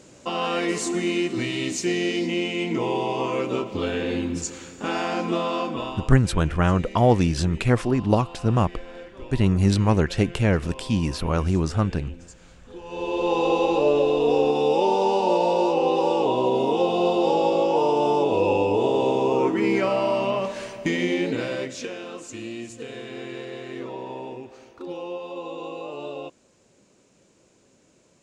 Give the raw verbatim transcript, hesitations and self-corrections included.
I sweetly singing o'er the plains and the... The prince went round all these and carefully locked them up, bidding his mother take care of the keys while he was hunting.